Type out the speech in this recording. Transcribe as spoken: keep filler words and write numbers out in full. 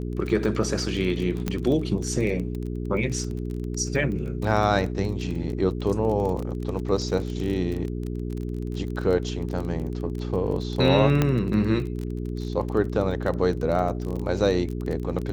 Porque eu tenho processo de, de, de booking, você conhece? Você termina. Ah, entendi. Eu tô no, eu tô no processo de, de cutting também. Tô, tô só, hum, uhum. só cortando carboidrato. Mas aí, quando